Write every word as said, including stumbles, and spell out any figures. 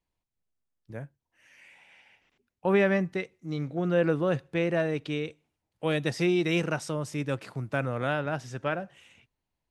¿Ya? Obviamente, ninguno de los dos espera de que, obviamente sí, tenéis razón, sí, tengo que juntarnos, bla, bla, bla, se separan.